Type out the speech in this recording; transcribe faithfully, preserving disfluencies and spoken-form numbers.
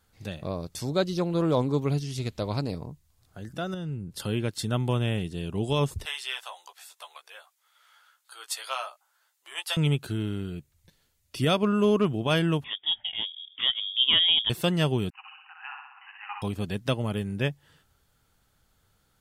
네. 어, 두 가지 정도를 언급을 해주시겠다고 하네요. 아, 일단은 저희가 지난번에 이제 로그아웃 스테이지에서 언급했었던 건데요. 그 제가 묘일장님이 그 디아블로를 모바일로 냈었냐고 거기서 냈다고 말했는데